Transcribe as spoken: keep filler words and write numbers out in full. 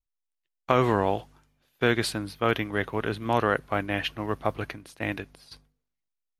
Overall, Ferguson's voting record is moderate by national Republican standards.